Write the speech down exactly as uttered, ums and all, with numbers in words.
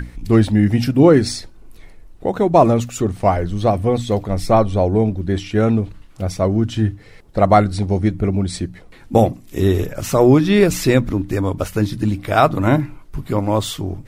dois mil e vinte e dois, qual que é o balanço que o senhor faz? Os avanços alcançados ao longo deste ano na saúde, o trabalho desenvolvido pelo município? Bom, eh, a saúde é sempre um tema bastante delicado, né? Porque é o nosso